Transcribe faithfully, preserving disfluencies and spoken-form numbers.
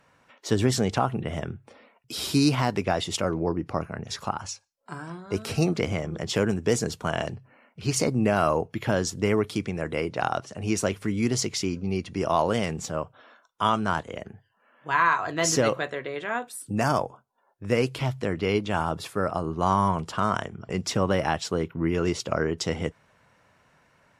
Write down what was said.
So I was recently talking to him. He had the guys who started Warby Parker in his class. Ah. They came to him and showed him the business plan. He said no because they were keeping their day jobs. And he's like, for you to succeed, you need to be all in. So I'm not in. Wow. And then did so, they quit their day jobs? No. They kept their day jobs for a long time until they actually really started to hit